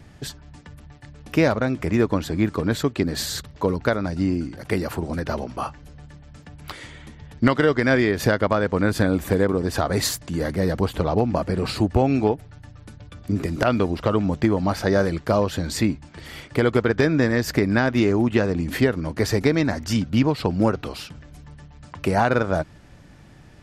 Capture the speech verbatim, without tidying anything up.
¿Qué habrán querido conseguir con eso quienes colocaran allí aquella furgoneta bomba? No creo que nadie sea capaz de ponerse en el cerebro de esa bestia que haya puesto la bomba, pero supongo, intentando buscar un motivo más allá del caos en sí, que lo que pretenden es que nadie huya del infierno, que se quemen allí, vivos o muertos, que ardan